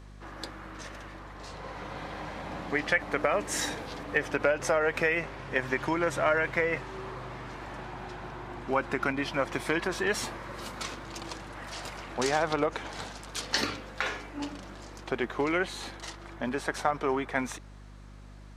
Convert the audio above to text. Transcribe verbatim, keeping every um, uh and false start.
We checked the belts, if the belts are okay, if the coolers are okay, what the condition of the filters is. We have a look to the coolers. In this example we can see